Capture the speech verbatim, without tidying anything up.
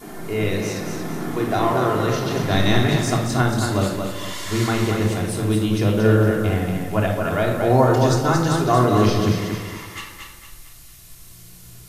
is with our relationship dynamic, sometimes like, like we might get defensive with each other and whatever, right? Or just not just with our relationship.